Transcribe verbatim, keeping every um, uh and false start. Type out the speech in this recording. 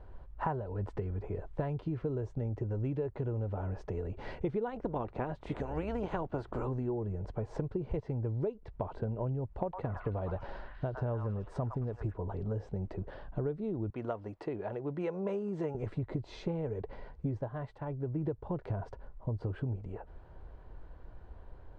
Hello, it's David here. Thank you for listening to the Leader Coronavirus Daily. If you like the podcast, you can really help us grow the audience by simply hitting the rate button on your podcast provider. That tells them it's something that people like listening to. A review would be lovely too, and it would be amazing if you could share it. Use the hashtag The Leader Podcast on social media.